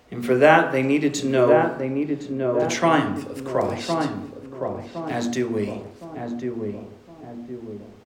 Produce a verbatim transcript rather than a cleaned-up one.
And for that, they needed to know, that they needed to know the triumph of Christ, triumph of Christ, as do we. As do we. As do we.